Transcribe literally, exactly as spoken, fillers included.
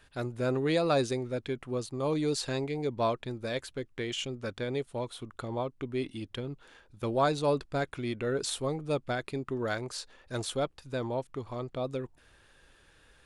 and then realizing that it was no use hanging about in the expectation that any fox would come out to be eaten, the wise old pack leader swung the pack into ranks and swept them off to hunt other